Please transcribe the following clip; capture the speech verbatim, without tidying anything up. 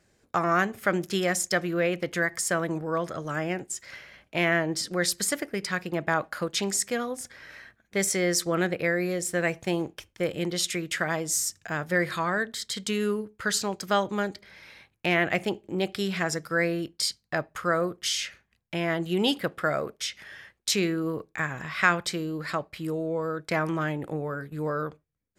on from D S W A, the Direct Selling World Alliance, and we're specifically talking about coaching skills. This is one of the areas that I think the industry tries uh, very hard to do personal development. And I think Nikki has a great approach and unique approach to uh, how to help your downline or your